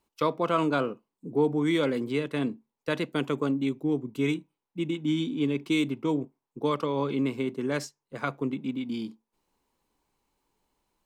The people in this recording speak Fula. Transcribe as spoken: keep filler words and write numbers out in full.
coppotol ngal goobu wiyole jiyeten tati pentagon ɗi goobu giri ɗiɗi ɗi ina keedi dow goto o ina heedi les e hakkunde ɗiɗi ɗi